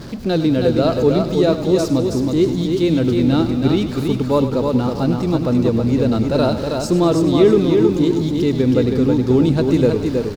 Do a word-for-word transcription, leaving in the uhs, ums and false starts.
ನಲ್ಲಿ ನಡೆದ ಒಲಿಂಪಿಯಾಕೋಸ್ ಮತ್ತು ಎಇಕೆ ನಡುವಿನ ಗ್ರೀಕ್ ಫುಟ್ಬಾಲ್ ಕಪ್ನ ಅಂತಿಮ ಪಂದ್ಯ ಮುಗಿದ ನಂತರ ಸುಮಾರು ಏಳು ನೂರು ಎಇಕೆ ಬೆಂಬಲಿಗರು ದೋಣಿ ಹತ್ತಿದರು.